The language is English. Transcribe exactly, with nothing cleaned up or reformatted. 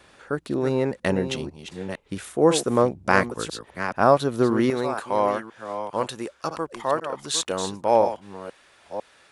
Herculean energy. He forced the monk backwards, out of the reeling car, onto the upper part of the stone ball.